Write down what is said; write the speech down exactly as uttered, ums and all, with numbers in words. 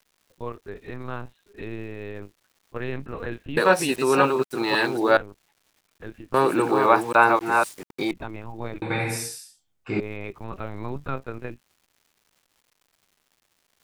Porque es más, eh, por ejemplo, el FIFA... Pero sí, tuve una oportunidad de jugar. El FIFA no, lo jugué bastante. Y también jugué el mes, que como también me gusta bastante el